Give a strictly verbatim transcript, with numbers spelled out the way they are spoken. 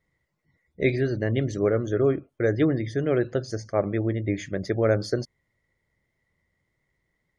Igduden imezwura amezruy, ula d yiwen deg-sen ur iṭṭif sdat tqermiwin i d-ikecmen timura-nsen.